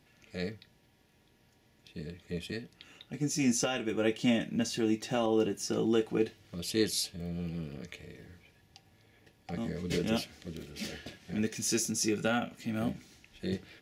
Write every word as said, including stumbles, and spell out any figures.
Okay. See it? Can you see it? I can see inside of it, but I can't necessarily tell that it's a liquid. Well, see, it's uh, okay. Okay, oh, we'll do it yeah. this. We'll do it this way. Yeah. And the consistency of that came out. See.